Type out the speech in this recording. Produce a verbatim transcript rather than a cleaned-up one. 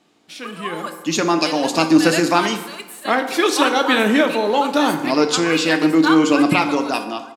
Dzisiaj mam taką ostatnią sesję z wami. Ale czuję się, jakbym był tu już naprawdę od dawna.